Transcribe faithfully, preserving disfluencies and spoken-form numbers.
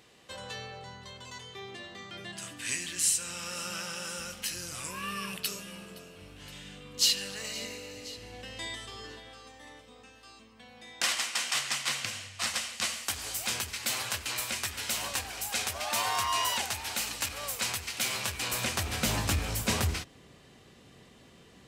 तो फिर साथ हम तुम चले,